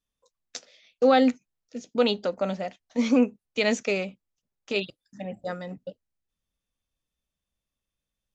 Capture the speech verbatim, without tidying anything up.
Igual es bonito conocer. Tienes que, que ir, definitivamente.